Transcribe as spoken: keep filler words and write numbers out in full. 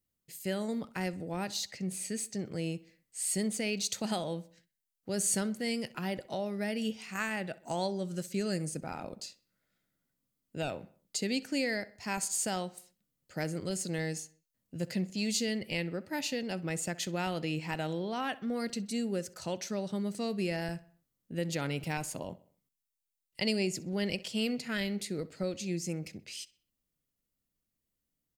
film I've watched consistently since age twelve was something I'd already had all of the feelings about. Though, to be clear, past self, present listeners, the confusion and repression of my sexuality had a lot more to do with cultural homophobia than Johnny Castle. Anyways, when it came time to approach using computer...